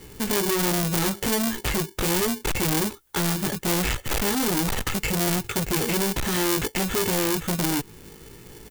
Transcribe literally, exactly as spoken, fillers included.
Everyone, welcome to day two of this challenge to connect with your inner child every day for the next